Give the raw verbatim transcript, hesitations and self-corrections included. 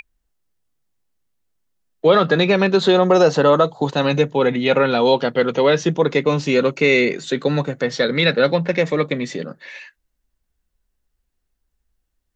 Bueno, técnicamente soy un hombre de acero ahora justamente por el hierro en la boca, pero te voy a decir por qué considero que soy como que especial. Mira, te voy a contar qué fue lo que me hicieron.